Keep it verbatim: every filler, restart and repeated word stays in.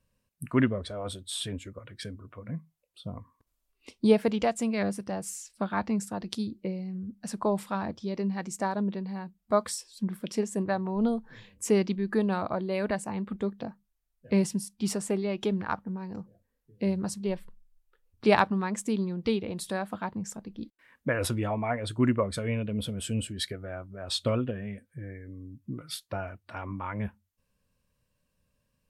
Goodiebox er også et sindssygt godt eksempel på det. Ikke? Så. Ja, fordi der tænker jeg også, at deres forretningsstrategi øh, altså går fra, at de, er den her, de starter med den her boks, som du får tilsendt hver måned, til at de begynder at lave deres egne produkter, ja. øh, som de så sælger igennem abonnementet. Ja. Øh, og så bliver, bliver abonnementsdelen jo en del af en større forretningsstrategi. Men altså, vi har jo mange, altså Goodiebox er jo en af dem, som jeg synes, vi skal være, være stolte af. Øh, der, der er mange